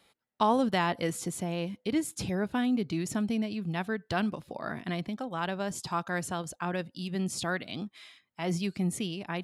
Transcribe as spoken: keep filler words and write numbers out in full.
all of that is to say, it is terrifying to do something that you've never done before. And I think a lot of us talk ourselves out of even starting. As you can see, I